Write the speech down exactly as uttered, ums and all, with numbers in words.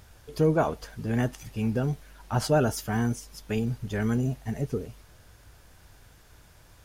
Throughout the United Kingdom, as well as France, Spain, Germany and Italy.